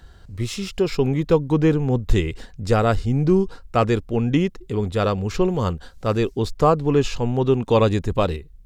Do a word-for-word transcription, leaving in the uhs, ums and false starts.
বিশিষ্ট সংগীতজ্ঞদের মধ্যে যারা হিন্দু তাদের পণ্ডিত এবং যারা মুসলমান তাদের ওস্তাদ বলে সম্বোধন করা যেতে পারে।